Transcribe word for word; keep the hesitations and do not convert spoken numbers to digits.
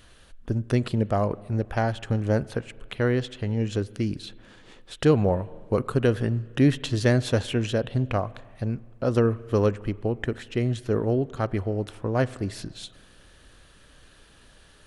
been thinking about in the past to invent such precarious tenures as these. Still more, what could have induced his ancestors at Hintock and other village people to exchange their old copyholds for life leases?